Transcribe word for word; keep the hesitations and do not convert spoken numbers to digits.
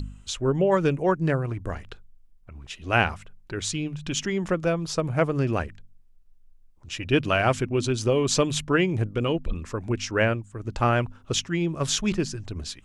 were more than ordinarily bright, and when she laughed, there seemed to stream from them some heavenly light. When she did laugh, it was as though some spring had been opened from which ran for the time a stream of sweetest intimacy.